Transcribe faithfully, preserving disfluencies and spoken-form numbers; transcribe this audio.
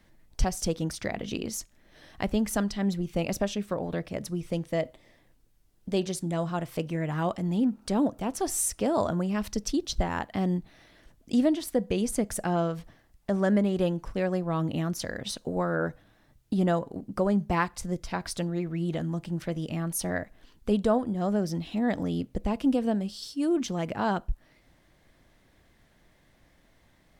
test-taking strategies. I think sometimes we think, especially for older kids, we think that they just know how to figure it out, and they don't. That's a skill, and we have to teach that. And even just the basics of eliminating clearly wrong answers, or, you know, going back to the text and reread and looking for the answer. They don't know those inherently, but that can give them a huge leg up